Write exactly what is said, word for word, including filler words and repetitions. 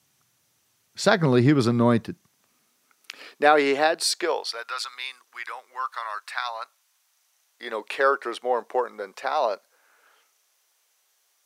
Secondly, he was anointed. Now, he had skills. That doesn't mean we don't work on our talent. You know, character is more important than talent.